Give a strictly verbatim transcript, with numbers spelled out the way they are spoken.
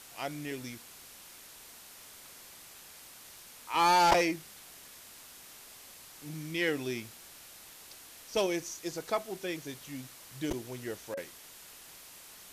I nearly... I nearly... So it's it's a couple things that you do when you're afraid.